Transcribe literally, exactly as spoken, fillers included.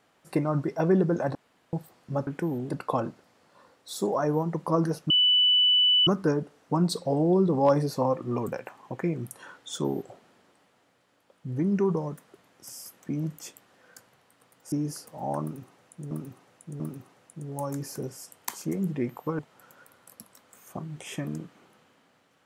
cannot be available at method to that call. So I want to call this method once all the voices are loaded. Okay, so window dot speech is on voices change required function